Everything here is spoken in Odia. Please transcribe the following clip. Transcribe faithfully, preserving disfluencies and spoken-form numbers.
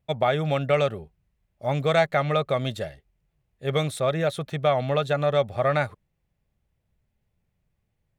ବାୟୁମଣ୍ଡଳରୁ, ଅଙ୍ଗରାକାମ୍ଳ କମିଯାଏ, ଏବଂ ସରିଆସୁଥିବା ଅମ୍ଳଜାନର ଭରଣା ହୁଏ ।